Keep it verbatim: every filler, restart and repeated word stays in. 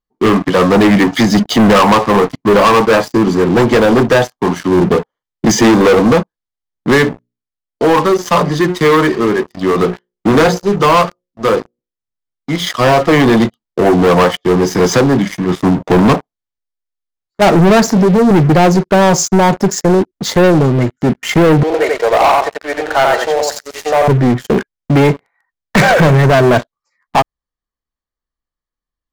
ön planda, ne bileyim fizik, kimya, matematikleri ana dersler üzerinden genelde ders konuşulurdu lise yıllarında. Ve orada sadece teori öğretiliyordu. Üniversitede daha da iş hayata yönelik olmaya başlıyor mesela. Sen ne düşünüyorsun bu konuda? Ya üniversite dediğim gibi birazcık daha aslında artık senin şey olmanı bekliyor, bir şey olduğunu bekliyorlar. Artık büyüdün kardeşim, o sıkıntısından da büyüksün. Bir ne derler?